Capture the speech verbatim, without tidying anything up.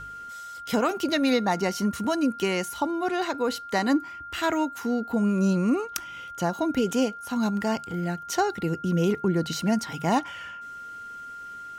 결혼기념일 맞이하신 부모님께 선물을 하고 싶다는 팔오구공님. 자, 홈페이지에 성함과 연락처 그리고 이메일 올려주시면 저희가